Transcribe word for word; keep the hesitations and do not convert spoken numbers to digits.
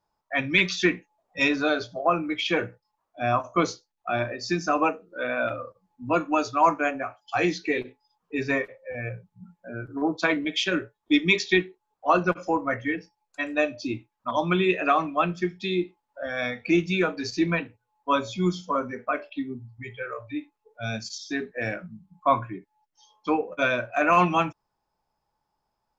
and mixed it as a small mixture. Uh, of course, uh, since our uh, work was not on a high scale, is a, a, a roadside mixture. We mixed it, all the four materials, and then see. Normally, around one hundred fifty uh, kilograms of the cement was used for the per cubic meter of the uh, uh, concrete. So uh, around one